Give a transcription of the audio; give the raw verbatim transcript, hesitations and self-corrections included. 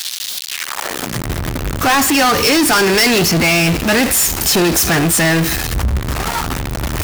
Glacial is on the menu today, but it's too expensive.